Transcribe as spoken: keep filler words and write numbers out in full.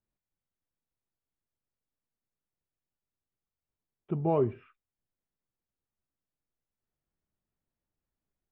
The Boys.